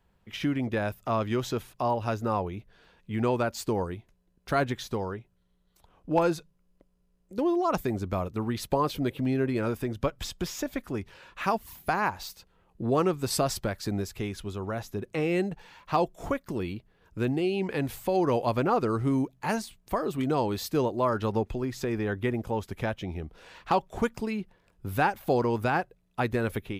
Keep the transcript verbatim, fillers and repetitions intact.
shooting death of Yusuf al-Haznawi, you know that story, tragic story, was there was a lot of things about it, the response from the community and other things, but specifically how fast one of the suspects in this case was arrested and how quickly the name and photo of another who, as far as we know, is still at large, although police say they are getting close to catching him, how quickly that photo, that identification